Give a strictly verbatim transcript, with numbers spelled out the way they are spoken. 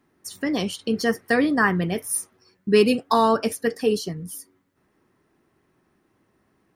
finished in just thirty-nine minutes, beating all expectations.